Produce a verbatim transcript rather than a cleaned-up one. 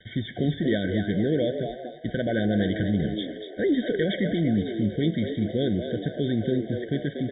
difícil conciliar viver na Europa e trabalhar na América do Norte. Além disso, eu acho que ele tem cinquenta e cinco anos, está se aposentando com cinquenta e cinco